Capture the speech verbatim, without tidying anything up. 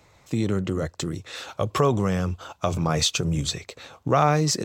Theater Directory, a program of Maestra Music. Rise